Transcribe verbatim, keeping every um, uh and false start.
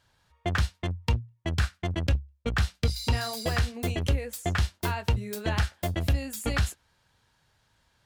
Now when we kiss, I feel that physics